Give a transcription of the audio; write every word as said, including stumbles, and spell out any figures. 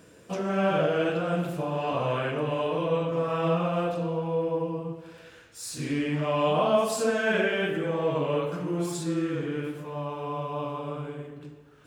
dread and final battle, sing of Savior crucified.